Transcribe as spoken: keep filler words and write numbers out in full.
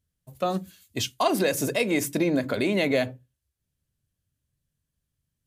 és az lesz az egész streamnek a lényege,